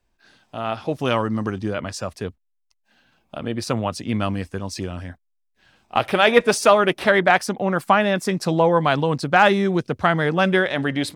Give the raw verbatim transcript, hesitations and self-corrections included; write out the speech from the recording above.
Uh, hopefully I'll remember to do that myself too. Uh, maybe someone wants to email me if they don't see it on here. Uh, can I get the seller to carry back some owner financing to lower my loan to value with the primary lender and reduce